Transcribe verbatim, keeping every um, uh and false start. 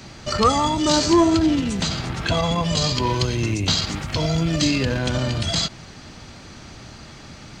Come a voi, come a voi, un dia